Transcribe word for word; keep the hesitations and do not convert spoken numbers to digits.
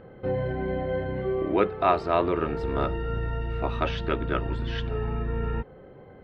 Уэд Ӏэзалыр рындзмэ, фэхъэщ дэгу дэрыузыщтэ.